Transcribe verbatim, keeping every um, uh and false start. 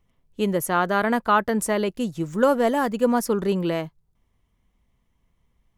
இந்த சாதாரண காட்டன் சேலைக்கு இவ்ளோ வெல அதிகமா சொல்றீங்களே.